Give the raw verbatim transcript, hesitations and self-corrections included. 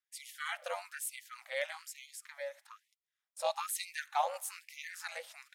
zur Förderung des Evangeliums ausgewählt hat, so dass in der ganzen kirchlichen